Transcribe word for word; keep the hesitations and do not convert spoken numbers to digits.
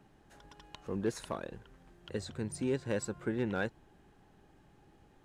from this file. As you can see, it has a pretty nice